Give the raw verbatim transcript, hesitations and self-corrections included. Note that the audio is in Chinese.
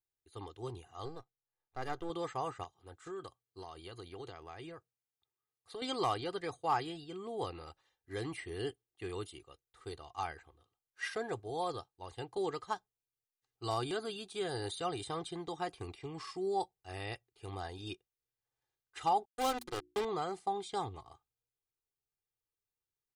这么多年了，大家多多少少呢知道老爷子有点玩意儿，所以老爷子这话音一落呢，人群就有几个退到岸上的了，伸着脖子往前够着看。老爷子一见乡里乡亲都还挺听说，哎，挺满意，朝关的东南方向啊